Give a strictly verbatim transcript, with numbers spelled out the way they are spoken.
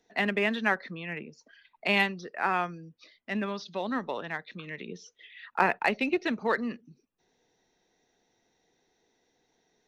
and abandon our communities and um, and the most vulnerable in our communities. Uh, I think it's important